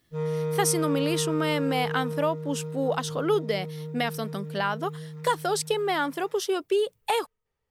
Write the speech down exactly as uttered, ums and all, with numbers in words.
Θα συνομιλήσουμε με ανθρώπους που ασχολούνται με αυτόν τον κλάδο, καθώς και με ανθρώπους οι οποίοι έχουν